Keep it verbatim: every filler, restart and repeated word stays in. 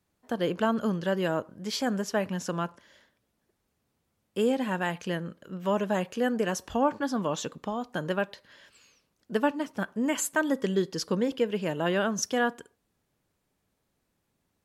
Ibland undrade jag, det kändes verkligen som att är det här verkligen, var det verkligen deras partner som var psykopaten? Det var, det var nästan, nästan lite lyteskomik över det hela. Jag önskar att